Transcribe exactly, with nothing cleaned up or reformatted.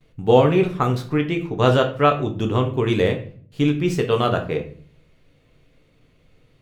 বৰ্ণিল সাংস্কৃতিক শোভাযাত্ৰা উদ্বোধন কৰিলে শিল্পী চেতনা দাসে